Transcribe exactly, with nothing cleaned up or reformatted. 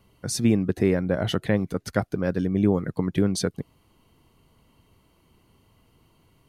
svinbeteende är så kränkt att skattemedel i miljoner kommer till undsättning.